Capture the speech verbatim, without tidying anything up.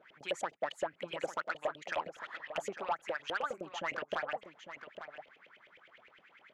desať percent nedostatok vodičov a situácia v železničnej doprave.